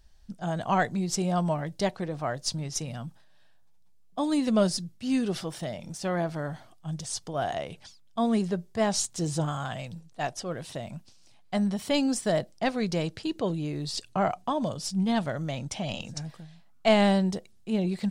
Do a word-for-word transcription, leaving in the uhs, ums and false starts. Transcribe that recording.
an art museum or a decorative arts museum, only the most beautiful things are ever on display, only the best design, that sort of thing. And the things that everyday people use are almost never maintained. Exactly. And, you know, you can